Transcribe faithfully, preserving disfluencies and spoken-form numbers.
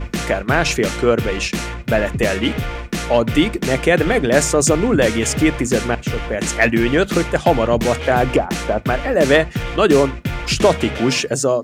akár másfél körbe is beletellik, addig neked meg lesz az a nulla egész két másodperc előnyöd, hogy te hamarabb adtál gázt. Tehát már eleve nagyon statikus ez a